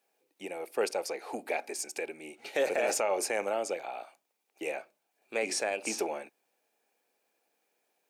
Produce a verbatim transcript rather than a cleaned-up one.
you know, at first I was like, who got this instead of me? But then I saw it was him, and I was like, ah, oh, yeah. Makes he's, sense. He's the one.